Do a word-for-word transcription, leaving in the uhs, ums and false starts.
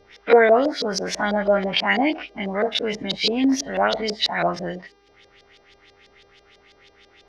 Boros was the son of a mechanic and worked with machines throughout his childhood.